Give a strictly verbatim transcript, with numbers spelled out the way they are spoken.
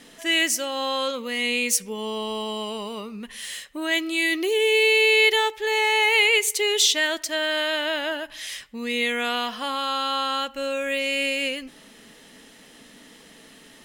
is always warm. When you need a place to shelter, we're a harbor in